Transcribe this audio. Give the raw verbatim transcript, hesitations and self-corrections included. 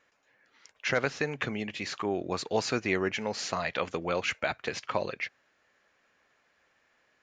Trevethin Community School was also the original site of the Welsh Baptist College.